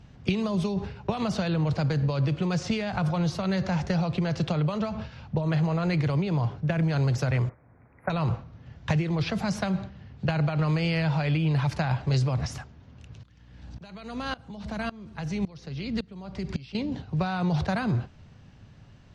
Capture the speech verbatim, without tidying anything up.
این موضوع و مسائل مرتبط با دیپلماسی افغانستان تحت حاکمیت طالبان را با مهمانان گرامی ما در میان می‌گذاریم. سلام، قدیر مشرف هستم. در برنامه حائلی این هفته میزبان هستم. در برنامه محترم عظیم ورسجی، دیپلمات پیشین و محترم